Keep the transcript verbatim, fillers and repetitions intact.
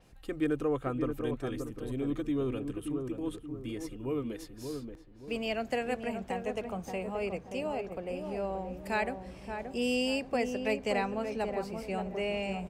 quien viene trabajando al frente de la institución educativa durante los últimos diecinueve meses. Vinieron tres representantes del Consejo Directivo del Colegio Caro y pues reiteramos la posición de,